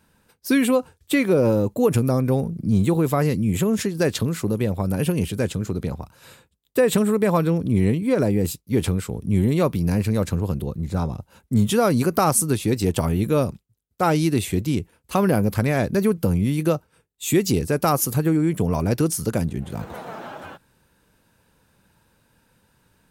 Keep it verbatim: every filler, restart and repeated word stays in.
所以说这个过程当中你就会发现女生是在成熟的变化，男生也是在成熟的变化。在成熟的变化中，女人越来越越成熟，女人要比男生要成熟很多，你知道吗？你知道一个大四的学姐找一个大一的学弟，他们两个谈恋爱，那就等于一个学姐在大四，她就有一种老来得子的感觉，你知道吗？